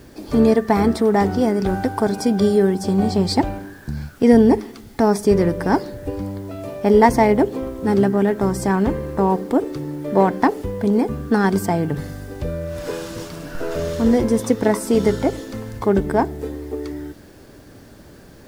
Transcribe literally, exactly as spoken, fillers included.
ഇനി ഒരു പാൻ ചൂടാക്കി അതിലോട്ട് കുറച്ച് ഗീ ഒഴിച്ചതിന് ശേഷം ഇതൊന്ന് ടോസ്റ്റ് ചെയ്തെടുക്കുക. എല്ലാ സൈഡും നല്ലപോലെ ടോസ്റ്റ് ആവണം, ടോപ്പ്, ബോട്ടം, പിന്നെ നാല് സൈഡും ഒന്ന് ജസ്റ്റ് പ്രസ് ചെയ്തിട്ട് കൊടുക്കുക.